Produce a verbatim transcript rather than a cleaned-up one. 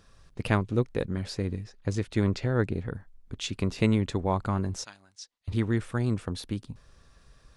The Count looked at Mercedes as if to interrogate her, but she continued to walk on in silence, and he refrained from speaking.